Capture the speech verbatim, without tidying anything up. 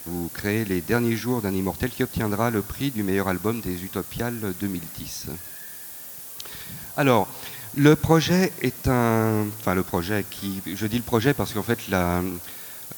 Vous créez Les Derniers Jours d'un Immortel qui obtiendra le prix du meilleur album des Utopiales deux mille dix. Alors, le projet est un... Enfin, le projet qui... Je dis le projet parce qu'en fait, la...